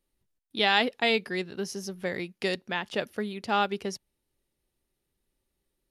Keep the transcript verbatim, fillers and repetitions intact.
Yeah, I, I agree that this is a very good matchup for Utah because